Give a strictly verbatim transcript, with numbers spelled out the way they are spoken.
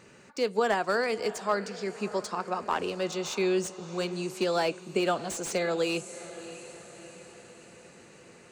whatever. It's hard to hear people talk about body image issues when you feel like they don't necessarily